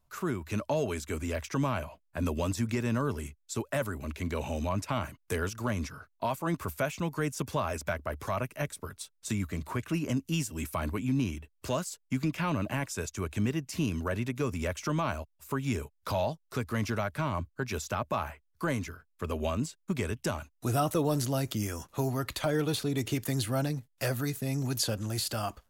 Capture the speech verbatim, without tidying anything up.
Crew can always go the extra mile, and the ones who get in early so everyone can go home on time. There's Grainger, offering professional-grade supplies backed by product experts so you can quickly and easily find what you need. Plus, you can count on access to a committed team ready to go the extra mile for you. Call, click Grainger dot com, or just stop by. Grainger, for the ones who get it done. Without the ones like you, who work tirelessly to keep things running, everything would suddenly stop.